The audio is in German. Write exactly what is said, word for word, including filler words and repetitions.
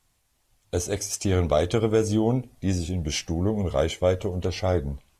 Es existieren weitere Versionen, die sich in Bestuhlung und Reichweite unterscheiden.